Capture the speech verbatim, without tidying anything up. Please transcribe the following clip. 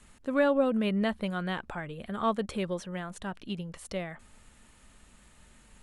The railroad made nothing on that party, and all the tables around stopped eating to stare.